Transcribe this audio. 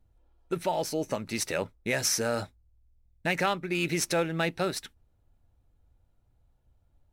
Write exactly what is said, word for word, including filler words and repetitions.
The fossil thumped his tail. Yes, sir. I can't believe he's stolen my post.